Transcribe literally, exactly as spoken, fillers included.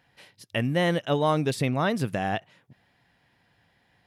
And then along the same lines of that,